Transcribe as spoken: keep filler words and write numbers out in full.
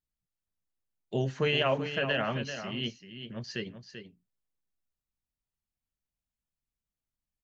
Ou foi algo federal em si? Não sei.